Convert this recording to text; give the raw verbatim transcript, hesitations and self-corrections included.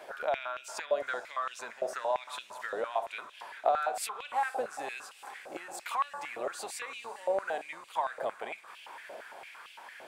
uh, selling their cars in wholesale auctions very often. Uh, so what happens is, is car dealers, so say you own a new car company,